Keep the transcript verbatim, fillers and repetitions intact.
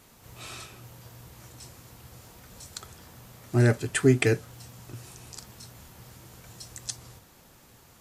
Might have to tweak it.